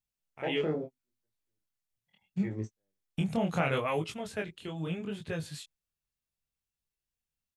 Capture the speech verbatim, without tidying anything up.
Qual Aí foi eu. o filme? Então, cara, a última série que eu lembro de ter assistido